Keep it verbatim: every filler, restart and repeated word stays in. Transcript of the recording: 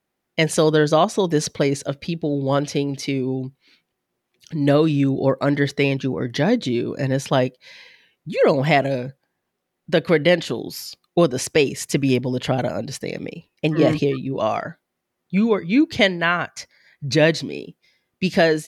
And so there's also this place of people wanting to know you or understand you or judge you. And it's like, you don't have a, the credentials or the space to be able to try to understand me. And yet mm-hmm. here you are. You are, you cannot judge me because